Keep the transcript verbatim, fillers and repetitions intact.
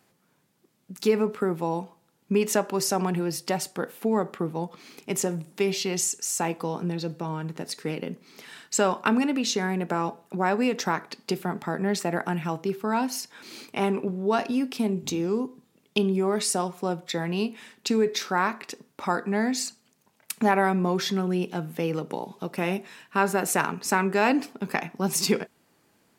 give approval, meets up with someone who is desperate for approval. It's a vicious cycle, and there's a bond that's created. So I'm going to be sharing about why we attract different partners that are unhealthy for us and what you can do in your self-love journey to attract partners that are emotionally available, okay? How's that sound? Sound good? Okay, let's do it.